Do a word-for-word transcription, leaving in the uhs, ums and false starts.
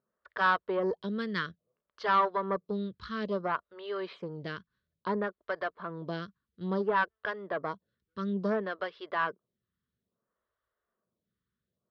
ꯀꯥꯄꯦꯜ ꯑꯃꯅ ꯆꯥꯎꯕ ꯃꯄꯨꯡ ꯐꯥꯔꯕ ꯃꯤꯑꯣꯏꯁꯤꯡꯗ ꯑꯅꯛꯄꯗ ꯐꯪꯕ ꯃꯌꯥꯛ ꯀꯟꯗꯕ ꯄꯪꯙꯅꯕ ꯍꯤꯗꯥꯛ